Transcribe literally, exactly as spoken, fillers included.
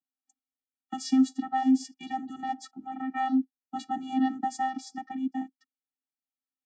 Els seus treballs eren donats com a regal o es venien en basars de caritat.